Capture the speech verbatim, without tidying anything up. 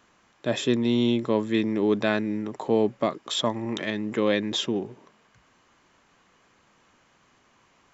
Dhershini Govin Winodan Koh Buck Song and Joanne Soo